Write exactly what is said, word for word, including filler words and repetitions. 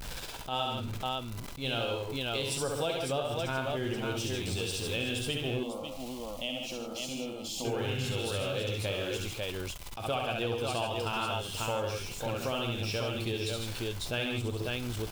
Um, um, you know, you know, it's reflective of the time period in which it existed, and there's people who are, people who are amateur historians, uh, educators, educators. I feel like I deal with this all the time, as far as confronting and showing kids, showing kids things with things with